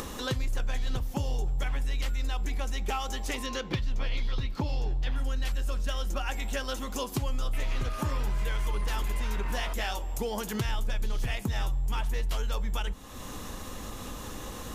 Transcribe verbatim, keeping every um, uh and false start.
Let me step back in the fool. Rappers they acting out because they got all the chains and the bitches but ain't really cool. Everyone acting so jealous but I could care less. We're close to a mil taking the cruise. They're slowing down, continue to black out. Go one hundred miles, rapping no tracks now. My shit started up, we bout to